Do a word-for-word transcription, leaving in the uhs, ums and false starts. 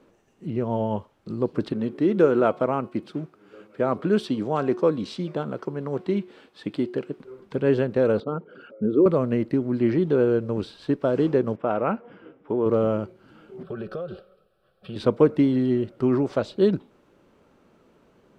ils ont l'opportunité de l'apprendre puis tout. Puis en plus, ils vont à l'école ici, dans la communauté, ce qui est très, très intéressant. Nous autres, on a été obligés de nous séparer de nos parents pour, euh, pour l'école. Puis ça n'a pas été toujours facile.